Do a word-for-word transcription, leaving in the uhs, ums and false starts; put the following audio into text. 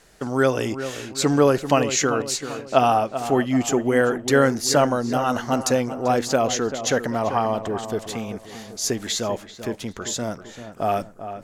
some really, really, some really some funny really shirts, funny shirts uh, uh, for you to wear during the summer, non-hunting lifestyle shirts. Check them out, Ohio Outdoors fifteen. Save yourself fifteen percent. Uh,